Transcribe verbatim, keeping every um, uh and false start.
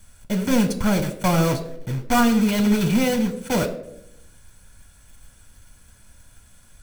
Advance private files and bind the enemy hand and foot.